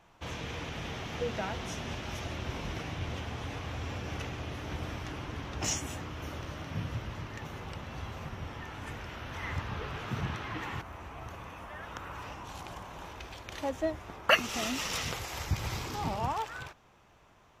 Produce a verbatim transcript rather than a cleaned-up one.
Two dots. Present? Okay. Aww.